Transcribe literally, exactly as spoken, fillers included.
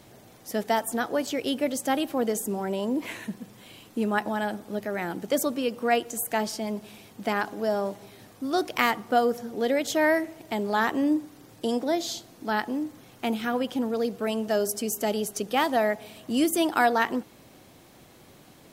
So if that's not what you're eager to study for this morning, you might want to look around. But this will be a great discussion that will look at both literature and Latin, English, Latin, and how we can really bring those two studies together using our Latin.